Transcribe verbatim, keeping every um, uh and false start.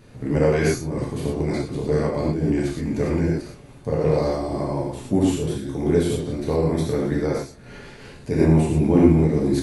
Primera vez, una de las cosas buenas que toca de la pandemia es que Internet para los cursos y congresos en todas nuestras vidas tenemos un buen número de inscripciones.